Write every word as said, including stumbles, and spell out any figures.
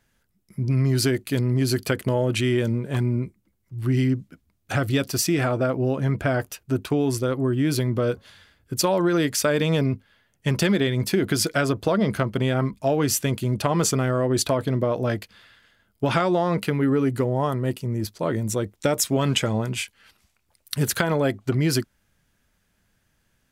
music and music technology, and and we have yet to see how that will impact the tools that we're using. But it's all really exciting and intimidating too, because as a plugin company, I'm always thinking, Thomas and I are always talking about like, well, how long can we really go on making these plugins? Like, that's one challenge. It's kind of like the music.